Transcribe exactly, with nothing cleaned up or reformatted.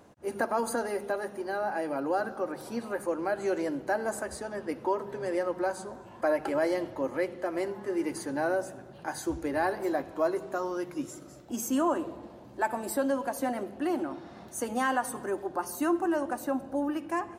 Esta pausa debe estar destinada a evaluar, corregir, reformar y orientar las acciones de corto y mediano plazo para que vayan correctamente direccionadas a superar el actual estado de crisis. Y si hoy la Comisión de Educación en pleno señala su preocupación por la educación pública,